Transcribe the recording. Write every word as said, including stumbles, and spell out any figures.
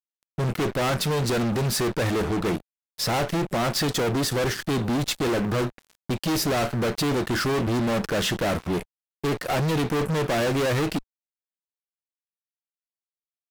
उनके पांचवें जन्मदिन से पहले हो गई। साथ ही पांच से चौबीस वर्ष के बीच के लगभग इक्कीस लाख बच्चे व किशोर भी मौत का शिकार हुए। एक अन्य रिपोर्ट में पाया गया है कि